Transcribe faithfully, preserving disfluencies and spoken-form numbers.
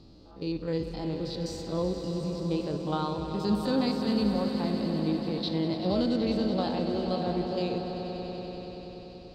favorites, and it was just so easy to make as well. It's been so nice spending more time in the new kitchen, and one of the reasons why I really love Every Plate